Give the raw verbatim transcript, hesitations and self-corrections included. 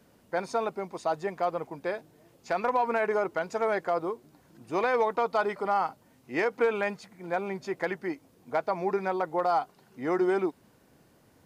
పెన్షన్ల పెంపు సాధ్యం కాదనుకుంటే చంద్రబాబు నాయుడు గారు పెంచడమే కాదు జూలై ఒకటో తారీఖున ఏప్రిల్ నుంచి నెల నుంచి కలిపి గత మూడు నెలలకు కూడా ఏడు వేలు